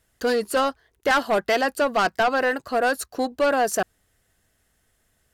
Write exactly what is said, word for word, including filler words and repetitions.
थंयचो त्या हॉटेलाचो वातावरण खरोच खूब बरो आसा.